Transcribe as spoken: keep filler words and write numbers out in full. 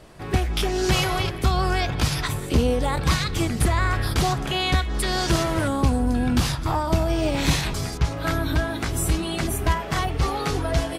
Making me wait for it. I feel like I could die walking up to the room. Oh yeah. Uh-huh. See me in the spotlight, boom, whatever